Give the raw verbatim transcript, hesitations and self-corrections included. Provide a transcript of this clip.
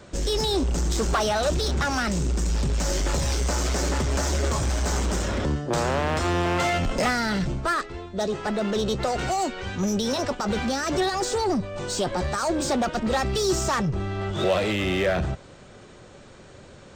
ini supaya lebih aman. Nah, Pak, daripada beli di toko, mendingan ke pabriknya aja langsung. Siapa tahu bisa dapat gratisan. Wah iya,